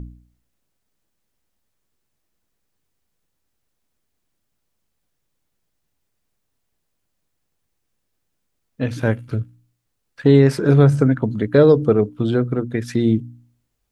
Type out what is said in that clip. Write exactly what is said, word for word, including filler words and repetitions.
Exacto. Sí, es, es bastante complicado, pero pues yo creo que sí.